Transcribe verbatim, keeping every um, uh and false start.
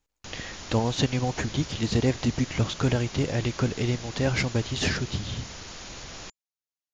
Dans l'enseignement public, les élèves débutent leur scolarité à l'école élémentaire Jean-Baptiste Chauty.